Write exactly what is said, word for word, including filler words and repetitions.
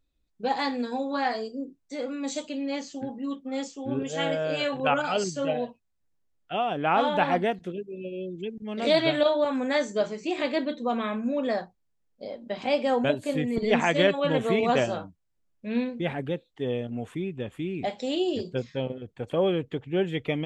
بقى ان هو مشاكل ناس وبيوت ناس ومش عارف ايه آه، ورقص العرض و... اه العرض اه حاجات غير غير غير مناسبة. اللي هو مناسبة، ففي حاجات بتبقى معمولة بحاجة بس وممكن ان في الانسان حاجات هو اللي مفيدة، بوظها. امم. في حاجات آه، مفيدة فيه. اكيد. الت- التطور التكنولوجي كمان